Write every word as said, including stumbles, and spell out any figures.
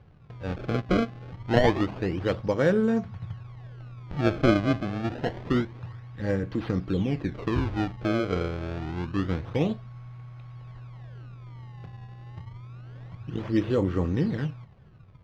Enfin, moi je suis Jacques Borel. Je suis de forfait euh, tout simplement quelque chose pour euh, deux enfants. Je suis sûr que j'en ai, hein.